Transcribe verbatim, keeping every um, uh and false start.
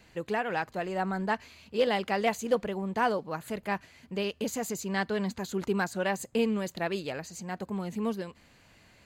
Pero claro, la actualidad manda y el alcalde ha sido preguntado acerca de ese asesinato en estas últimas horas en nuestra villa. El asesinato, como decimos, de un